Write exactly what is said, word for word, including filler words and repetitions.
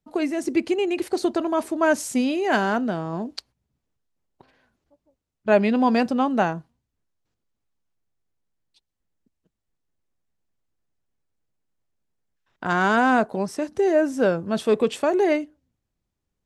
coisinha assim pequenininha que fica soltando uma fumacinha. Ah, não. Pra mim, no momento, não dá. Ah, com certeza. Mas foi o que eu te falei.